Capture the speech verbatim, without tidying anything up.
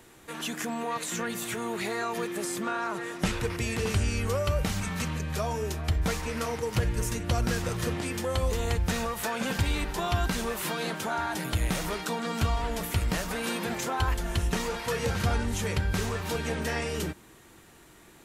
You can walk straight through hell with a smile. You could be the hero, you could get the gold. Breaking all the records they thought never could be broke. Yeah, do it for your people, do it for your pride. Are you ever gonna know if you never even try? Do it for your country, do it for your name.